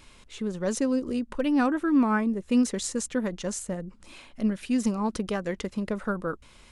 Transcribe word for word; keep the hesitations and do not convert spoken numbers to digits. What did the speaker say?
She was resolutely putting out of her mind the things her sister had just said, and refusing altogether to think of Herbert.